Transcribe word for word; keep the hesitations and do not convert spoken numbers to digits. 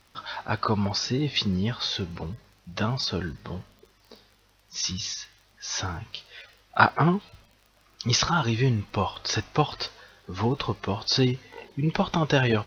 à commencer et finir ce bond d'un seul bond. six, cinq. À un, il sera arrivé une porte. Cette porte, votre porte, c'est une porte intérieure.